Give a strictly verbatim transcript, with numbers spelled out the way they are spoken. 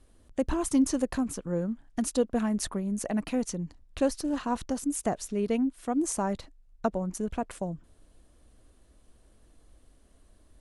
They passed into the concert room and stood behind screens and a curtain, close to the half-dozen steps leading from the side up onto the platform.